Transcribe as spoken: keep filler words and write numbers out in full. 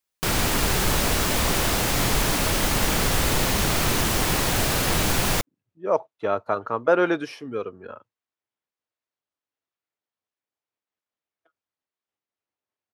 Yok ya kankam, ben öyle düşünmüyorum ya.